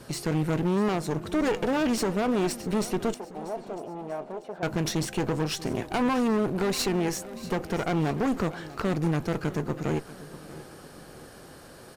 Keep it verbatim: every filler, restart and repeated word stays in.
Historii Warmii i Mazur, który realizowany jest w Instytucie Słonecznym imienia Wojciecha Kętrzyńskiego w Olsztynie. A moim gościem jest dr Anna Bójko, koordynatorka tego projektu.